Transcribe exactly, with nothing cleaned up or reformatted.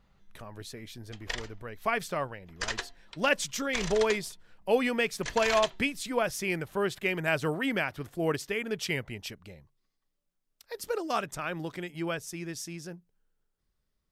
conversations and before the break. Five-star Randy writes, let's dream, boys. O U makes the playoff, beats U S C in the first game, and has a rematch with Florida State in the championship game. I'd spent a lot of time looking at U S C this season.